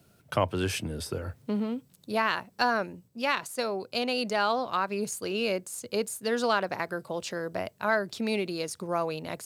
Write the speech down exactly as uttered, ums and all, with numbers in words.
composition is there. Mm-hmm. Yeah. Um, yeah. So in Adel, obviously, it's it's there's a lot of agriculture, but our community is growing exponentially.